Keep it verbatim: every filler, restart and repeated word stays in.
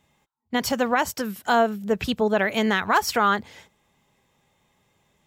Now, to the rest of, of the people that are in that restaurant,